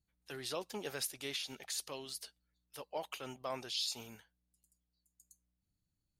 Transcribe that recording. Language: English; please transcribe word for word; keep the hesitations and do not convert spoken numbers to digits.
The resulting investigation exposed the Auckland bondage scene.